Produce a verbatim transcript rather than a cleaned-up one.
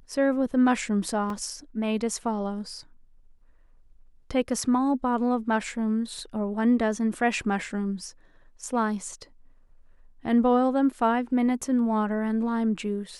Serve with a mushroom sauce made as follows. Take a small bottle of mushrooms or one dozen fresh mushrooms, sliced, and boil them five minutes in water and lime juice.